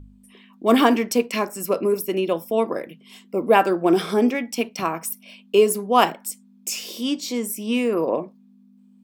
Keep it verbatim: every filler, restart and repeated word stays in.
one hundred TikToks is what moves the needle forward, but rather one hundred TikToks is what teaches you